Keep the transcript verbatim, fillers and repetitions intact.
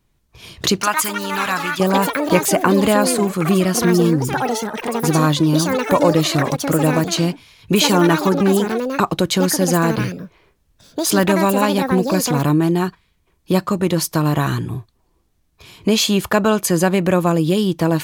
Při placení Nora viděla, jak se Andreasův výraz mění. Zvážněl, poodešel od prodavače, vyšel na chodník a otočil se zády. Sledovala, jak mu klesla ramena, jako by dostala ránu. Než jí v kabelce zavibroval její telefon,